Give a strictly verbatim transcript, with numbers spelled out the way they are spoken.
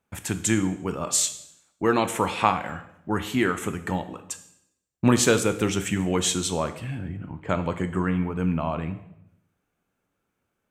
have to do with us. We're not for hire. We're here for the gauntlet. When he says that, there's a few voices like, yeah, you know, kind of like agreeing with him, nodding.